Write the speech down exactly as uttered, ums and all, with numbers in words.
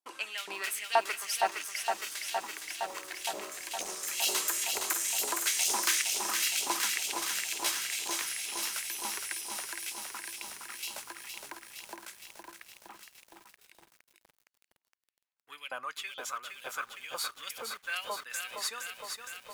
en la Universidad de Costa Rica. Muy buenas noches, les habla Jeffer Muñoz, nuestro invitado de esta edición.